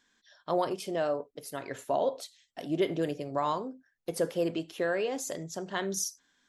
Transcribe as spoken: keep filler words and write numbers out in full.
I want you to know it's not your fault. You didn't do anything wrong. It's okay to be curious. And sometimes